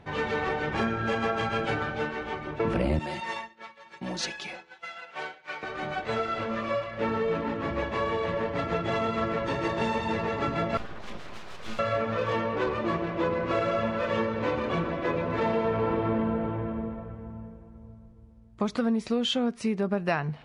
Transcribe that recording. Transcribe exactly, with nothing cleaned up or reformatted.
Время музыки. Poštovani slušaoci, dobar dan.